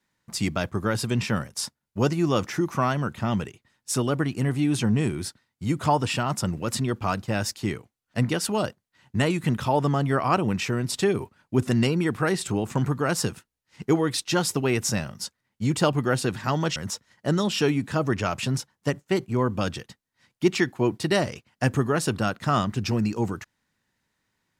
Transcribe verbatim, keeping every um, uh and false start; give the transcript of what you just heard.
To you by Progressive Insurance. Whether you love true crime or comedy, celebrity interviews or news, you call the shots on what's in your podcast queue. And guess what? Now you can call them on your auto insurance too with the Name Your Price tool from Progressive. It works just the way it sounds. You tell Progressive how much and they'll show you coverage options that fit your budget. Get your quote today at progressive dot com to join the over.